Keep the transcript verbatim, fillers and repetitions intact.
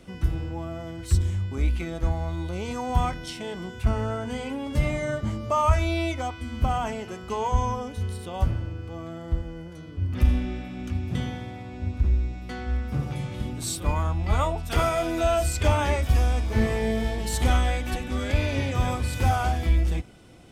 worse. We could only watch him turning there, buoyed up by the ghosts of birds. The storm will turn the sky to grey, sky to grey, oh sky